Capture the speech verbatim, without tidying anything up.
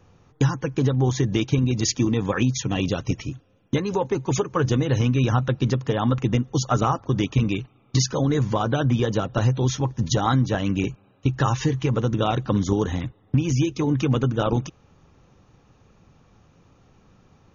यहां तक कि जब वो उसे देखेंगे जिसकी उन्हें वईद सुनाई जाती थी, यानी वो अपने कुफ्र पर जमे रहेंगे यहां तक कि जब कयामत के दिन उस अजाब को देखेंगे जिसका उन्हें वादा दिया जाता है, तो उस वक्त जान जाएंगे कि काफिर के मददगार कमजोर हैं, नीज ये कि उनके मददगारों की